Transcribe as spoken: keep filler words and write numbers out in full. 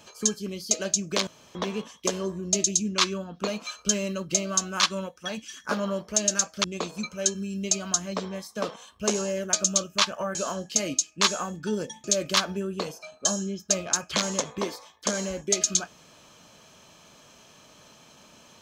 Switching and shit like you gay nigga. Gay ho you nigga, you know you don't play. Playing no game, I'm not gonna play. I don't know play and I play nigga. You play with me, nigga, I'ma have you messed up. Play your ass like a motherfucking Argo on K. Nigga, I'm good. Bear got millions. On this thing, I turn that bitch. Turn that bitch from my